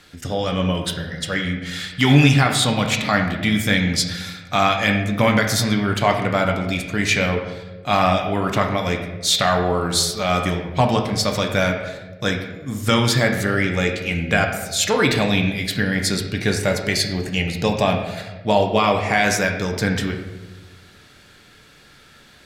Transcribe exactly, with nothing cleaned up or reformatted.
The whole M M O experience, right? You you only have so much time to do things. Uh, and going back to something we were talking about, I believe, pre-show, uh, where we're talking about like Star Wars, uh, The Old Republic and stuff like that. Like those had very like in-depth storytelling experiences because that's basically what the game is built on. While WoW has that built into it